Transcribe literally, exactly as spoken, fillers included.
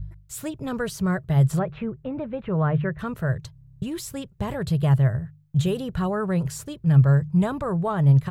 Sleep Number smart beds let you individualize your comfort. You sleep better together. J D Power ranks Sleep Number number one in